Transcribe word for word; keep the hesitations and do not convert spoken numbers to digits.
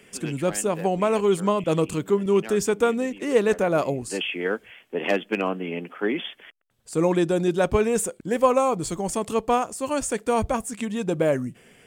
Ce que nous observons malheureusement dans notre communauté cette année, et elle est à la hausse. Selon les données de la police, les voleurs ne se concentrent pas sur un secteur particulier de Barrie.